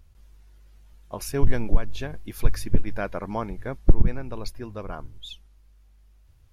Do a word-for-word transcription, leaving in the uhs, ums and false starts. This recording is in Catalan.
El seu llenguatge i flexibilitat harmònica provenen de l'estil de Brahms.